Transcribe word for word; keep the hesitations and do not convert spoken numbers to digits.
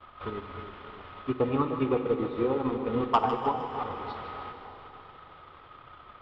I tenia l'antiga tradició de mantenir el paraigua a la vista.